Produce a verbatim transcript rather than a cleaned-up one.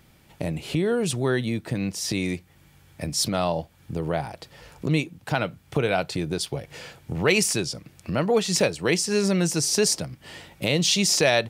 And here's where you can see and smell the rat. Let me kind of put it out to you this way. Racism. Remember what she says. Racism is a system. And she said